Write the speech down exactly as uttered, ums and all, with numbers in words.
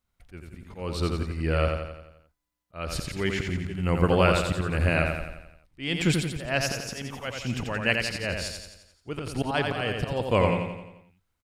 because of the uh, uh, situation we've been in over the last year and a half. Be interested to ask that same question to our next guest. With us live via telephone,